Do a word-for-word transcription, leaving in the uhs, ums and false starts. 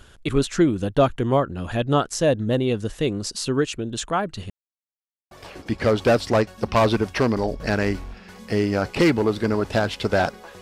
It was true that Doctor Martineau had not said many of the things Sir Richmond described to him. Because that's like the positive terminal, and a, a uh, cable is going to attach to that.